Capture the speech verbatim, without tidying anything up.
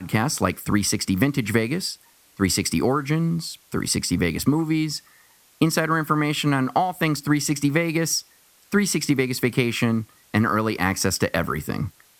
podcasts like three sixty Vintage Vegas, three sixty Origins, three sixty Vegas Movies, insider information on all things three sixty Vegas, three sixty Vegas Vacation, and early access to everything.